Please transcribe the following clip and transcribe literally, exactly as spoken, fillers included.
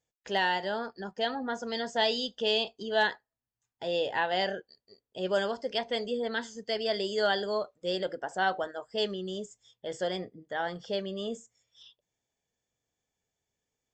Claro, nos quedamos más o menos ahí que iba eh, a ver, eh, bueno, vos te quedaste en diez de mayo, yo te había leído algo de lo que pasaba cuando Géminis, el sol entraba en Géminis.